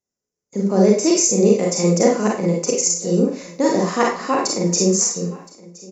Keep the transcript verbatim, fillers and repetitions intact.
The politics in it a tender heart and a thick skin, not a hard heart and thin skin.